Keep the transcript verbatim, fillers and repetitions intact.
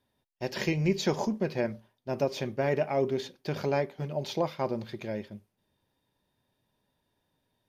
Het ging niet zo goed met hem nadat zijn beide ouders tegelijk hun ontslag hadden gekregen.